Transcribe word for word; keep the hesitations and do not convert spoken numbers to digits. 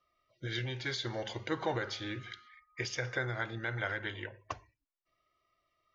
Les unités se montrent peu combatives et certaines rallient même la rébellion.